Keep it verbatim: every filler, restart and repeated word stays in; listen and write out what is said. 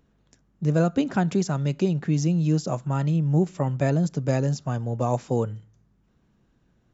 developing countries are making increasing use of money moved from balance to balance by mobile phone